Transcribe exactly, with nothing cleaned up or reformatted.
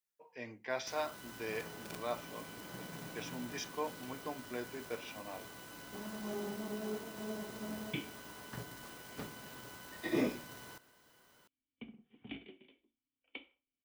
en casa de Razor, que es un disco muy completo y personal.